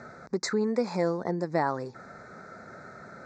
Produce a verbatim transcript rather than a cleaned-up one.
Between the hill and the valley.